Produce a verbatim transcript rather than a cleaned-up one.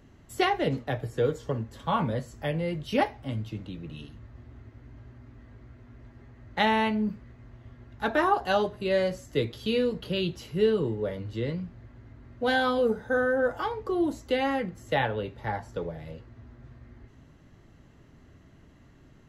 seven episodes from Thomas and a Jet Engine D V D. And about L P S, the Q K two engine, well, her uncle's dad sadly passed away.